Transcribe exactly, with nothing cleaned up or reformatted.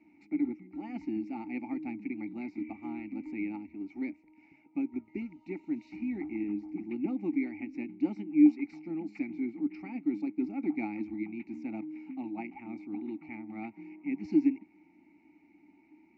Better with glasses, uh, I have a hard time fitting my glasses behind, let's say, an Oculus Rift. But the big difference here is the Lenovo V R headset doesn't use external sensors or trackers like those other guys where you need to set up a lighthouse or a little camera. And this is an